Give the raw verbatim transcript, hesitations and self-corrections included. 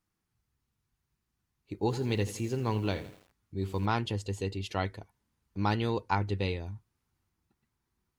He also made a season-long loan move for Manchester City striker Emmanuel Adebayor.